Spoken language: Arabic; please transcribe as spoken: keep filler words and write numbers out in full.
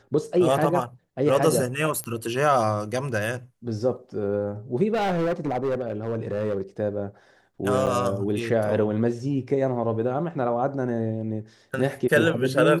بص اي اه حاجه، طبعا، اي اراده حاجه. ذهنيه واستراتيجيه جامده يعني. بالظبط. آه، وفي بقى هواياتي العاديه بقى، اللي هو القرايه والكتابه اه و- اه اكيد والشعر طبعا. والمزيكا. يا نهار ابيض يا عم، احنا لو قعدنا ن- ن- نحكي في هنتكلم الحاجات مش دي.